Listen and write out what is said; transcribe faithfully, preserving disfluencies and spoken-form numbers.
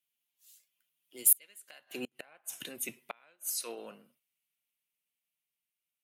Les seves activitats principals són: